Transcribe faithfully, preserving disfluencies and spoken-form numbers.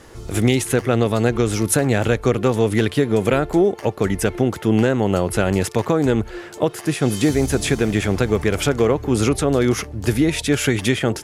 W miejsce planowanego zrzucenia rekordowo wielkiego wraku, okolice punktu Nemo na Oceanie Spokojnym, od tysiąc dziewięćset siedemdziesiątego pierwszego roku zrzucono już dwieście sześćdziesiąt